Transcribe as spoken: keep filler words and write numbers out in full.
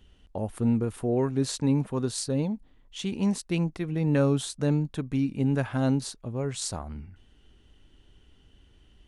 Often before listening for the same, she instinctively knows them to be in the hands of her son.